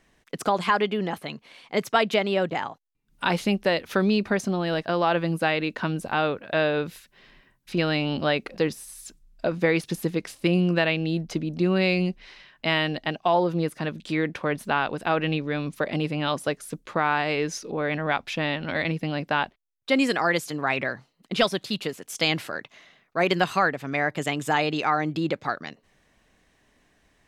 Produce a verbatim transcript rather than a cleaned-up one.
It's called How to Do Nothing, and it's by Jenny Odell. I think that for me personally, like a lot of anxiety comes out of feeling like there's a very specific thing that I need to be doing. And and all of me is kind of geared towards that without any room for anything else like surprise or interruption or anything like that. Jenny's an artist and writer, and she also teaches at Stanford, right in the heart of America's anxiety R and D department.